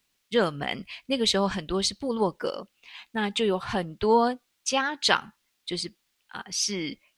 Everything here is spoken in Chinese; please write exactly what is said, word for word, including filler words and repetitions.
热门，那个时候很多是部落格，那就有很多家长就是啊、呃、是